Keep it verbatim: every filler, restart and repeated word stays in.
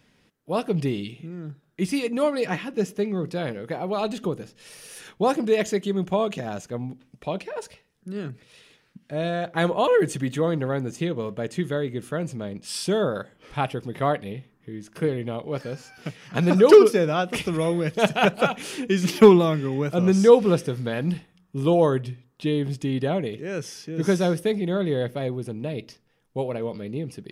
Welcome, D. Yeah. You see, normally I had this thing wrote down. Okay, well, I'll just go with this. Welcome to the X-Tech Gaming Podcast. I'm podcast. Yeah. Uh, I'm honoured to be joined around the table by two very good friends of mine, Sir Patrick McCartney, who's clearly not with us, and the noble- don't say that. That's the wrong way. He's no longer with and us. And the noblest of men, Lord James D. Downey. Yes, yes. Because I was thinking earlier, if I was a knight, what would I want my name to be?